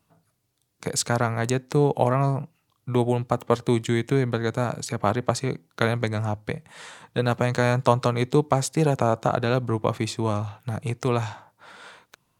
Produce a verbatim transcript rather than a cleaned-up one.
Kayak sekarang aja tuh orang dua puluh empat per tujuh itu ibarat kata setiap hari pasti kalian pegang H P. Dan apa yang kalian tonton itu pasti rata-rata adalah berupa visual. Nah itulah